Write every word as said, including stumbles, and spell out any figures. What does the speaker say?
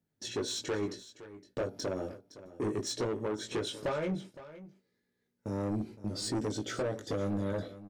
It's just straight, but uh, it, it still works just fine. Um, you'll see there's a track down there.